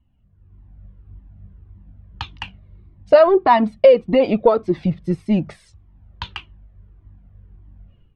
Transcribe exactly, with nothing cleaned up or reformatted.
seven times eight dey equal to fifty-six.